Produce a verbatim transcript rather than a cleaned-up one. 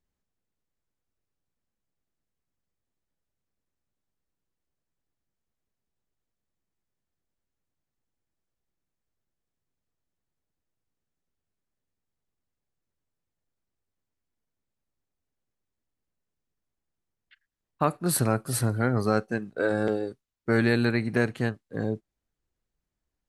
Haklısın haklısın kanka zaten e, böyle yerlere giderken e,